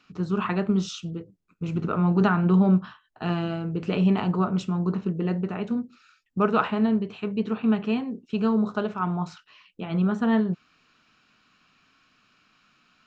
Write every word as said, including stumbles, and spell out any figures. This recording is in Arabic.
تزور حاجات مش بت... مش بتبقى موجودة عندهم. آه بتلاقي هنا أجواء مش موجودة في البلاد بتاعتهم. برضو أحيانا بتحبي تروحي مكان فيه جو مختلف عن مصر. يعني مثلا